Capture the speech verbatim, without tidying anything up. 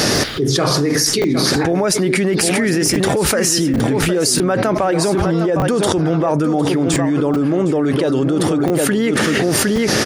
Pour moi, ce n'est qu'une excuse et c'est trop facile. Depuis ce matin, par exemple, il y a d'autres bombardements qui ont eu lieu dans le monde dans le cadre d'autres conflits.